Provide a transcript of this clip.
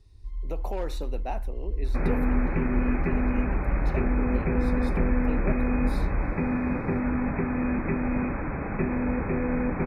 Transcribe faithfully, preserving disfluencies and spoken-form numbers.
The course of the battle is differently related in contemporaneous historical records.